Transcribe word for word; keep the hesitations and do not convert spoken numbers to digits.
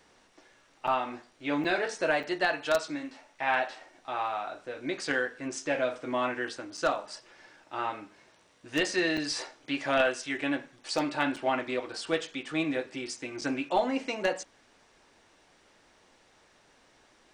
Um, you'll notice that I did that adjustment at uh, the mixer instead of the monitors themselves. Um, this is because you're going to sometimes want to be able to switch between the, these things, and the only thing that's